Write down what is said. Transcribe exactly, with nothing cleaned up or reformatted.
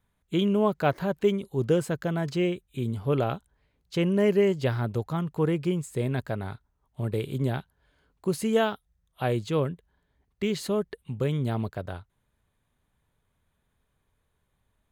ᱤᱧ ᱱᱚᱶᱟ ᱠᱟᱛᱷᱟ ᱛᱮᱧ ᱩᱫᱟᱹᱥ ᱟᱠᱟᱱᱟ ᱡᱮ ᱤᱧ ᱦᱚᱞᱟ ᱪᱮᱱᱱᱟᱭ ᱨᱮ ᱡᱟᱦᱟᱸ ᱫᱳᱠᱟᱱ ᱠᱚᱨᱮᱜᱤᱧ ᱥᱮᱱ ᱟᱠᱟᱱᱟ ᱚᱸᱰᱮ ᱤᱧᱟᱹᱜ ᱠᱩᱥᱤᱭᱟᱜ ᱟᱭᱡᱳᱰ ᱴᱤᱼᱥᱟᱨᱴ ᱵᱟᱹᱧ ᱧᱟᱢ ᱟᱠᱟᱫᱟ ᱾